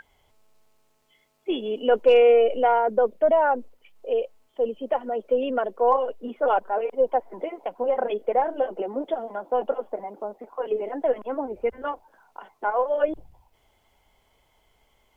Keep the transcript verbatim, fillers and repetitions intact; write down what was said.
Sí, lo que la doctora eh, Felicitas Maistegui marcó, hizo a través de esta sentencia, fue reiterar lo que muchos de nosotros en el Consejo Deliberante veníamos diciendo hasta hoy,